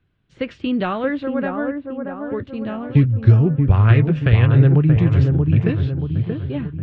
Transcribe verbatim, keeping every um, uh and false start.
Sixteen dollars or whatever, or whatever, fourteen dollars. You go buy the fan, and then what do you do? Just leave it? Yeah.